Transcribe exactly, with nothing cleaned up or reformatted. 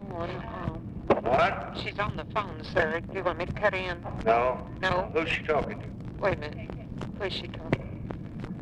What? She's on the phone, sir. Do you want me to cut in? No. No? Who's she talking to? Wait a minute. Who is she talking to?